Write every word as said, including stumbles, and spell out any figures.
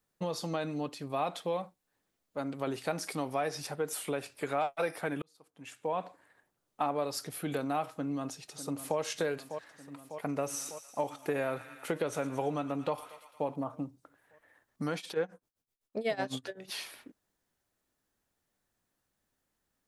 Was so mein Motivator, weil weil ich ganz genau weiß, ich habe jetzt vielleicht gerade keine Lust auf den Sport, aber das Gefühl danach, wenn man sich das dann vorstellt, kann das auch der Trigger sein, warum man dann doch Sport machen möchte. Ja, Und stimmt. ich